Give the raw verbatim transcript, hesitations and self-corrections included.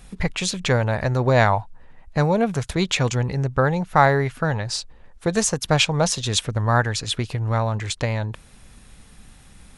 pictures of Jonah and the whale, and one of the three children in the burning fiery furnace, for this had special messages for the martyrs, as we can well understand.